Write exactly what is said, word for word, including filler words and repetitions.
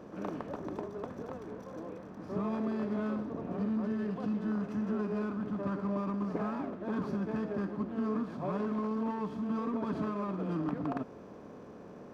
Sağlamayacağım birinci, ikinci, üçüncü ve diğer bütün takımlarımızda hepsini tek tek kutluyoruz. Hayırlı uğurlu olsun diyorum. Başarılar diliyorum hepinize.